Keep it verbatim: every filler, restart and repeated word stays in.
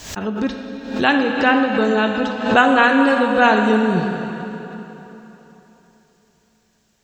Agbir lang ikan bang agbir bang an ne ba yenu